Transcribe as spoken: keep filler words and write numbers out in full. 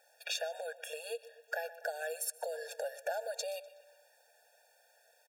दिक्षा म्हटली, काय काळीज कलकलता म्हजें.